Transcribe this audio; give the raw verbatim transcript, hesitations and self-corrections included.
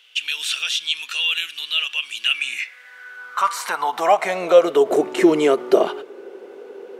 君を探しに向かわれるのならば南へ。かつてのドラケンガルド国境にあった